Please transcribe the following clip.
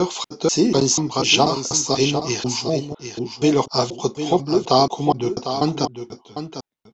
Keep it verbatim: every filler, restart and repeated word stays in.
frater, Raja, Sain et Rougeon, et leur havre propre, table, commande de table,